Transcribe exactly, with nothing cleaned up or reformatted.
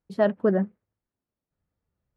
يشاركوا ده.